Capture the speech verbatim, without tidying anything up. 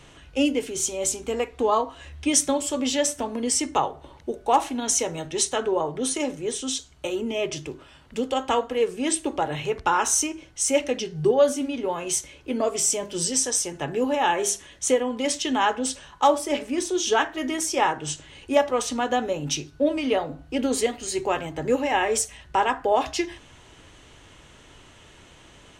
em deficiência intelectual que estão sob gestão municipal. O cofinanciamento estadual dos serviços é inédito. Do total previsto para repasse, cerca de doze milhões e novecentos e sessenta mil reais serão destinados aos serviços já credenciados e aproximadamente um milhão e duzentos e quarenta mil reais para aporte